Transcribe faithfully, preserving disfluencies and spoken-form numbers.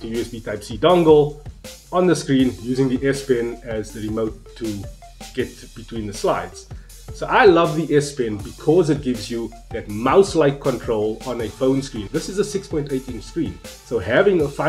the U S B Type C dongle on the screen using the S Pen as the remote to get between the slides. So I love the S Pen because it gives you that mouse-like control on a phone screen. This is a six point eight inch screen, so having a five